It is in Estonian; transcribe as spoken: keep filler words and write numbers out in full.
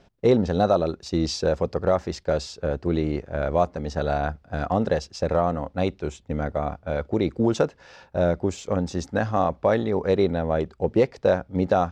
Eelmisel nädalal siis Fotografiskas tuli vaatamisele Andres Serrano näitus nimega Kurikuulsad, kus on siis näha palju erinevaid objekte, mida